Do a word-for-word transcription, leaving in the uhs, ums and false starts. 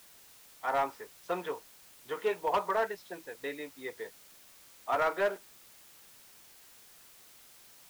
आराम से समझो, जो कि एक बहुत बड़ा डिस्टेंस है डेली ये पे। और अगर